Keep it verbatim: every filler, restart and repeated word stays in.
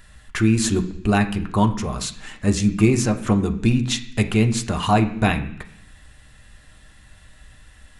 Trees look black in contrast as you gaze up from the beach against the high bank.